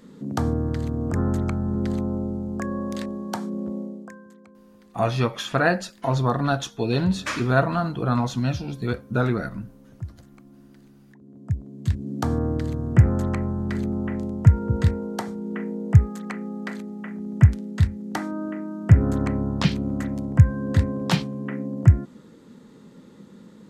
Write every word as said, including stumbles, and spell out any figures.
Als llocs freds, els bernats pudents hivernen durant els mesos de l'hivern.